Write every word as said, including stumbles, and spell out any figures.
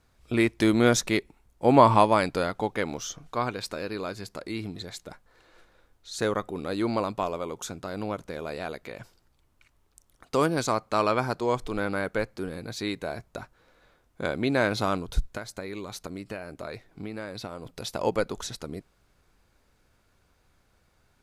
liittyy myöskin oma havainto ja kokemus kahdesta erilaisesta ihmisestä seurakunnan jumalanpalveluksen tai nuorteilla jälkeen. Toinen saattaa olla vähän tuohtuneena ja pettyneenä siitä, että minä en saanut tästä illasta mitään tai minä en saanut tästä opetuksesta mitään.